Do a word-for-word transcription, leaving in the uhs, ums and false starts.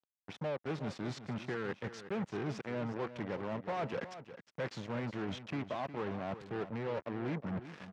Small businesses can share expenses and work together on projects. Texas Ranger's Chief Operating Officer Neil Liebman